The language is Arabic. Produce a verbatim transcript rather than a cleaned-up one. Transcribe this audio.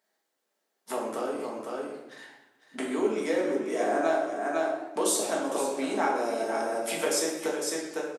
فان دايك فان دايك بيقول لي جامد يعني. انا انا بص احنا متربيين على على فيفا ستة ستة